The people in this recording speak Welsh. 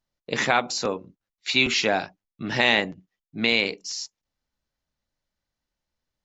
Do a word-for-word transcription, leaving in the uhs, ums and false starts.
uchafswm, ffiwsia, mhen, mêts.